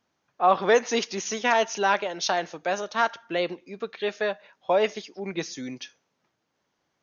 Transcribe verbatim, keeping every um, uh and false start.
Auch wenn sich die Sicherheitslage anscheinend verbessert hat, bleiben Übergriffe häufig ungesühnt.